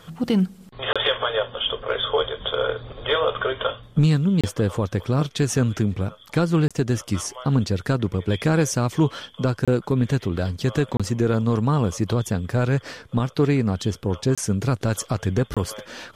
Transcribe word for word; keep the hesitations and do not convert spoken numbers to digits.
Putin. Mie nu mi este foarte clar ce se întâmplă. Cazul este deschis. Am încercat după plecare să aflu dacă comitetul de anchetă consideră normală situația în care martorii în acest proces sunt tratați atât de prost.